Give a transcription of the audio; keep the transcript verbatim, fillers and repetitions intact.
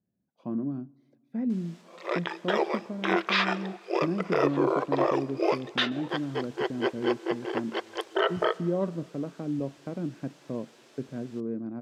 خانومم ولی احساس میکنم که نه که دانش کمتری داشته باشم، نه که مهارت کمتری داشته باشم، بسیار مثلا خلاق‌ترن حتی به تجربه من.